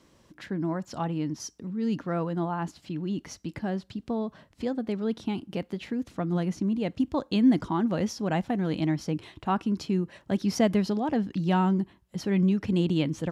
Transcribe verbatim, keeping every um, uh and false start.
True North's audience really grow in the last few weeks because people feel that they really can't get the truth from the legacy media. People in the convoy, this is what I find really interesting, talking to, like you said, there's a lot of young, sort of new Canadians that are